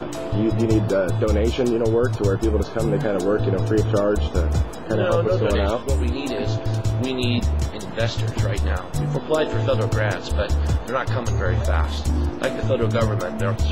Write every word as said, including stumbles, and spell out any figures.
You, you need uh, donation, you know, work to where people just come and they kind of work, you know, free of charge to kind of no, help no us going out? What we need is, we need investors right now. We've applied for federal grants, but they're not coming very fast. Like the federal government, they're